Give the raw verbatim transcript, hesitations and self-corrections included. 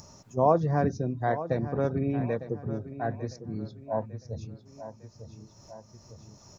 George Harrison had temporarily left the group at this stage of the session.